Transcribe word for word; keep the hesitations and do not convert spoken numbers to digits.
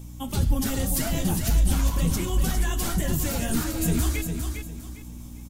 Não faz por merecer, que o pretinho faz acontecer.